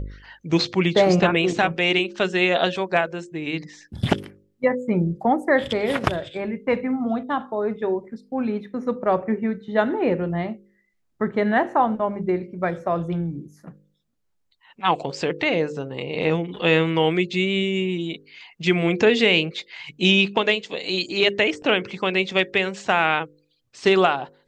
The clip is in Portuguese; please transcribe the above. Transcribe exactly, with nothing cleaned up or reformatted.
dos políticos Tem, também amiga. saberem fazer as jogadas deles. E assim, com certeza, ele teve muito apoio de outros políticos do próprio Rio de Janeiro, né? Porque não é só o nome dele que vai sozinho nisso. Não, com certeza, né? É um, é um nome de, de muita gente. E quando a gente vai- e, e é até estranho, porque quando a gente vai pensar, sei lá,